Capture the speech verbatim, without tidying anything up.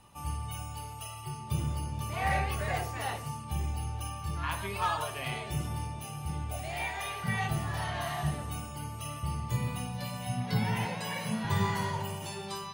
Merry Christmas! Happy Holidays! Merry Christmas!